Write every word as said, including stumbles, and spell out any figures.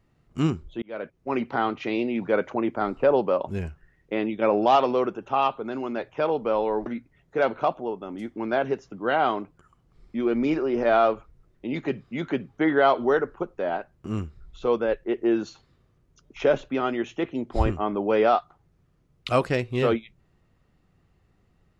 Mm. So you got a twenty pound chain, you've got a twenty pound kettlebell. Yeah. And you got a lot of load at the top. And then when that kettlebell, or you could have a couple of them, you, when that hits the ground, you immediately have, and you could, you could figure out where to put that mm. so that it is just beyond your sticking point mm. on the way up. Okay. Yeah. So you,